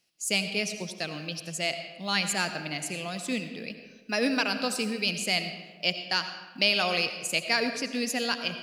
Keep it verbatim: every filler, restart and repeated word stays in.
sen keskustelun, mistä se lain säätäminen silloin syntyi. Mä ymmärrän tosi hyvin sen, että meillä oli sekä yksityisellä että